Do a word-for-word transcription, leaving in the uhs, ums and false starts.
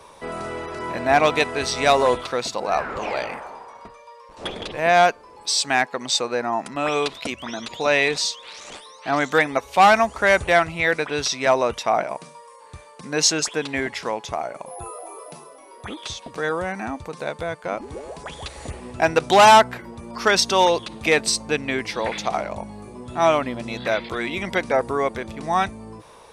And that'll get this yellow crystal out of the way. That. Smack them so they don't move. Keep them in place. And we bring the final crab down here to this yellow tile. And this is the neutral tile. Oops, spray ran out. Put that back up. And the black crystal gets the neutral tile. I don't even need that brew. You can pick that brew up if you want.